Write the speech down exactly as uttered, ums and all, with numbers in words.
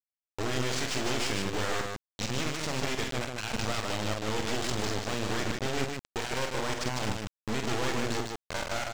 we're in a situation where you need somebody to kind of add that line up. No, Wilson was playing great. They had at the right time, made the right moves, uh,